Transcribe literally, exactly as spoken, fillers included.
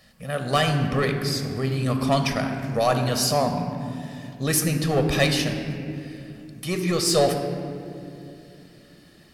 You know, laying bricks, reading a contract, writing a song, listening to a patient. Give yourself